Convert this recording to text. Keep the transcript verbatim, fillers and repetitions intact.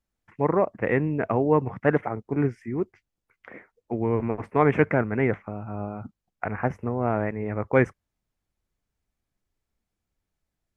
مرة لأن هو مختلف عن كل الزيوت، ومصنوع من شركة ألمانية، فأنا حاسس إن هو يعني هيبقى كويس.